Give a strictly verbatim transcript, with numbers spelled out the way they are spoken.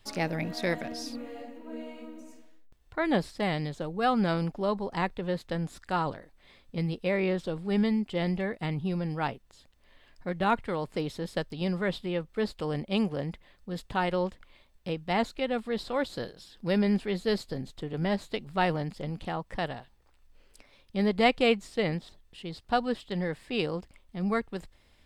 gathering service. Purna Sen is a well-known global activist and scholar in the areas of women, gender, and human rights. Her doctoral thesis at the University of Bristol in England was titled A Basket of Resources: Women's Resistance to Domestic Violence in Calcutta. In the decades since, she's published in her field and worked with